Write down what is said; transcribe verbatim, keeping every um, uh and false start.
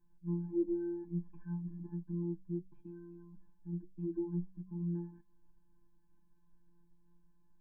Murder, counted those materials and egoistical men.